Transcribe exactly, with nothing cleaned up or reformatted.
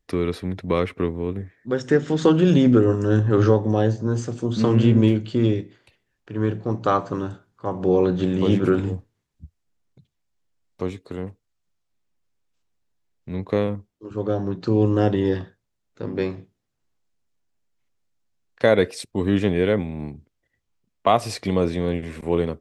Tô, eu sou muito baixo pra vôlei. Mas tem a função de líbero, né? Eu jogo mais nessa função de Hum, meio que primeiro contato, né? Com a bola de pode líbero ali. crer, pode crer. Nunca. Vou jogar muito na areia também. Cara, é que tipo, o Rio de Janeiro é. um- Passa esse climazinho de vôlei na